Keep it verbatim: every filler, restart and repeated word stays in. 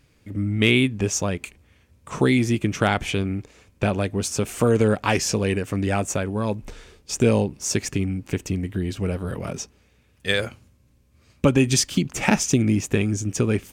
made this like crazy contraption that like was to further isolate it from the outside world. Still sixteen, fifteen degrees, whatever it was. Yeah. But they just keep testing these things until they